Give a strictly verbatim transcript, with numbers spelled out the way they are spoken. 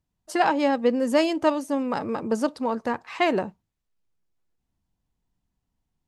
بس لا، هي بالن- زي انت بز- م- م- بالظبط ما قلتها حالة.